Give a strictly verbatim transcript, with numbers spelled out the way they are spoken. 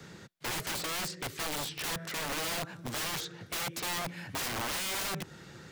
Here this is, Ephesians chapter one, verse eighteen. Now read